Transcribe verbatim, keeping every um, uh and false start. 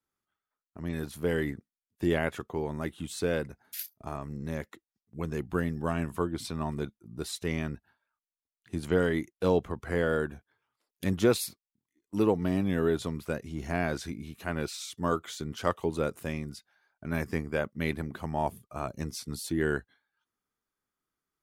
I mean, it's very theatrical. And like you said, um, Nick, when they bring Ryan Ferguson on the, the stand, he's very ill prepared, and just little mannerisms that he has. He, he kind of smirks and chuckles at things. And I think that made him come off uh, insincere.